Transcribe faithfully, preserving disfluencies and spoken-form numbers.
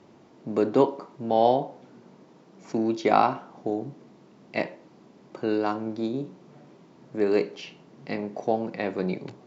Bedok Mall Thuja Home At Pelangi Village and Kwong Avenue